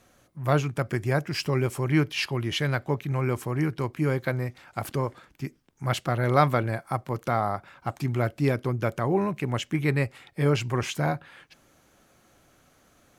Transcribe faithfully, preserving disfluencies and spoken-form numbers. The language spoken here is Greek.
βάζουν τα παιδιά τους στο λεωφορείο της σχολής, ένα κόκκινο λεωφορείο το οποίο έκανε αυτό, μας παρελάμβανε από, τα, από την πλατεία των Ταταούλων και μας πήγαινε έως μπροστά